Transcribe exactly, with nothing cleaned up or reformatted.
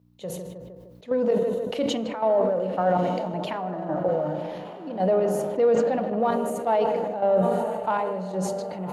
just threw the kitchen towel really hard on the, on the counter, or, you know, there was, there was kind of one spike of I was just kind of